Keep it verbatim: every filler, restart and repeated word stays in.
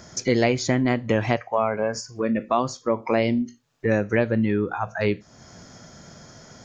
Elation at the headquarters when the boss proclaimed the revenue of April.